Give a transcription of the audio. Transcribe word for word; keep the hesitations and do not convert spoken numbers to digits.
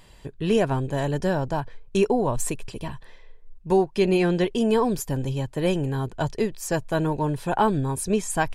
levande eller döda, är oavsiktliga. Boken är under inga omständigheter ägnad att utsätta någon för annans missaktning